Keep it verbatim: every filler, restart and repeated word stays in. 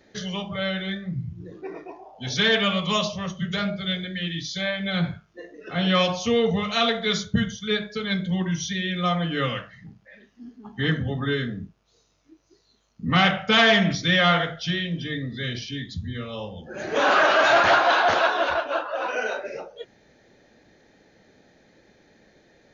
Je zei dat het was voor studenten in de medicijnen. En je had zo voor elk dispuutslid een introductie in lange jurk. Geen probleem. Maar times, they are changing, zei Shakespeare al.